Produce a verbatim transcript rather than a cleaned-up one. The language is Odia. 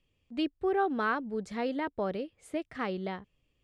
ଦୀପୁର ମା ବୁଝାଇଲା ପରେ ସେ ଖାଇଲା ।